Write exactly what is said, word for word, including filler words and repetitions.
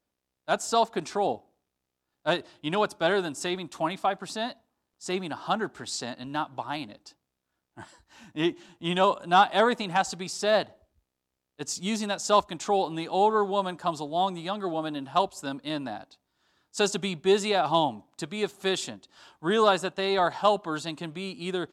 That's self-control. Uh, you know what's better than saving twenty-five percent? Saving one hundred percent and not buying it. you, you know, not everything has to be said. It's using that self-control, and the older woman comes along, the younger woman, and helps them in that. It says to be busy at home, to be efficient. Realize that they are helpers and can be either